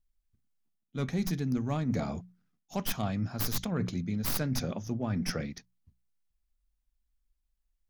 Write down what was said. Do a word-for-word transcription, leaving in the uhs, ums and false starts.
Located in the Rheingau, Hochheim has historically been a centre of the wine trade.